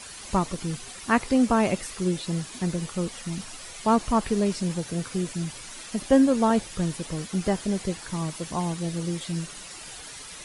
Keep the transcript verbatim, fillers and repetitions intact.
property, acting by exclusion and encroachment, while population was increasing, has been the life principle and definitive cause of all revolutions.